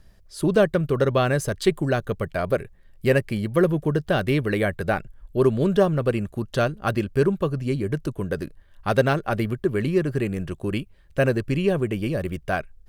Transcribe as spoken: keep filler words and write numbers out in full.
சூதாட்டம் தொடர்பான சர்ச்சைக்குள்ளாக்கப்பட்ட அவர், எனக்கு இவ்வளவு கொடுத்த அதே விளையாட்டுதான், ஒரு மூன்றாம் நபரின் கூற்றால் அதில் பெரும்பகுதியை எடுத்துக் கொண்டது, அதனால் அதை விட்டு வெளியேறுகிறேன் என்று கூறி தனது பிரியாவிடையை அறிவித்தார்.